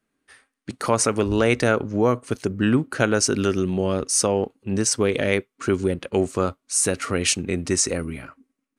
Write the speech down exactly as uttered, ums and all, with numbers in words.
because I will later work with the blue colors a little more. So in this way I prevent over saturation in this area.